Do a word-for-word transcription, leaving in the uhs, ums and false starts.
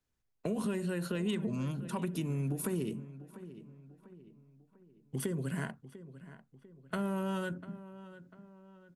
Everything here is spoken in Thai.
โอ้เคยเคยเคยพี่ผมชอบไปกินบุฟเฟ่ต์บุฟเฟ่ต์หมูกระทะเออ